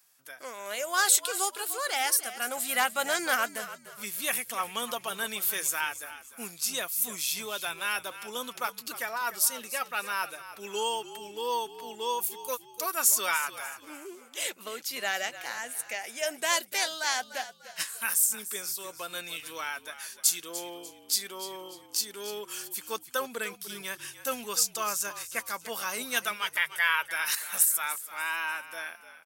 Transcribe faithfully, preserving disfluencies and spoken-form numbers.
Hum, eu acho que vou pra floresta, pra não virar bananada. Vivia reclamando a banana enfesada. Um dia fugiu a danada, pulando pra tudo que é lado, sem ligar pra nada. Pulou, pulou, pulou, ficou toda suada. Vou tirar a casca e andar pelada. Assim pensou a banana enjoada. Tirou, tirou, tirou. Ficou tão branquinha, tão gostosa, que acabou rainha da macacada. Safada.